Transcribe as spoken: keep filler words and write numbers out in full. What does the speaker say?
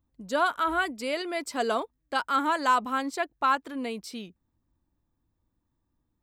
जँ अहाँ जेलमे छलहुँ तँ अहाँ लाभांशक पात्र नहि छी।